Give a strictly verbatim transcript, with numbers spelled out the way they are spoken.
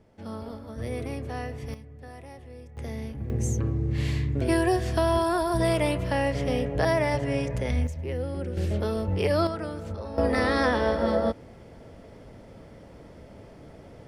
Oh, it ain't perfect, but everything's beautiful. It ain't perfect, but everything's beautiful, beautiful now.